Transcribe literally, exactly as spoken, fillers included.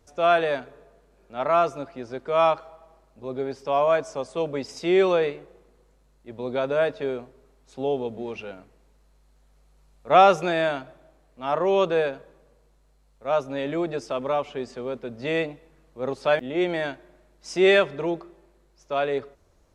стали на разных языках благовествовать с особой силой и благодатью Слова Божия. Разные народы, разные люди, собравшиеся в этот день в Иерусалиме, все вдруг стали их